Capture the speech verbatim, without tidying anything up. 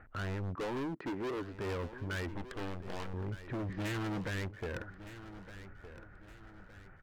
I am going to Hillsdale tonight, he told Longley, to examine the bank there.